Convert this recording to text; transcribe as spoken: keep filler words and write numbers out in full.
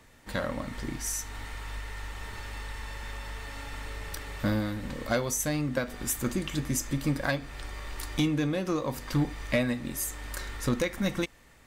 Caroline, please. Uh, I was saying that strategically speaking, I'm in the middle of two enemies. So technically